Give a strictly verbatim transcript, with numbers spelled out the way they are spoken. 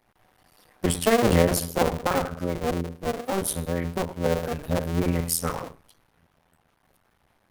The Strangers, for bad rhythm, were also very popular and had a unique sound.